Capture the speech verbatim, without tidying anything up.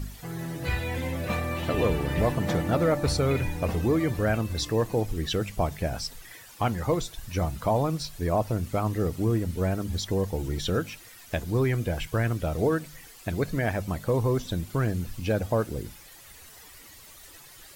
Hello, and welcome to another episode of the William Branham Historical Research Podcast. I'm your host, John Collins, the author and founder of William Branham Historical Research at william dash branham dot org, and with me I have my co-host and friend, Jed Hartley.